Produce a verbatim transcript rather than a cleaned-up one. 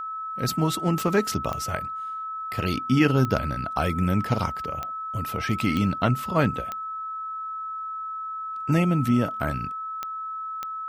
Es muss unverwechselbar sein. Kreiere deinen eigenen Charakter und verschicke ihn an Freunde. Nehmen wir ein